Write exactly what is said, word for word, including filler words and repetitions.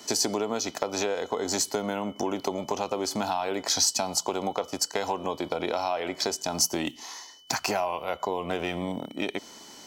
že si budeme říkat, že jako existujeme jenom kvůli tomu pořád, aby jsme hájili křesťansko-demokratické hodnoty tady a hájili křesťanství, tak já jako nevím,